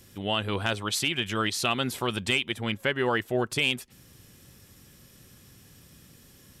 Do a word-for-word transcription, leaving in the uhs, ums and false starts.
the one who has received a jury summons for the date between February fourteenth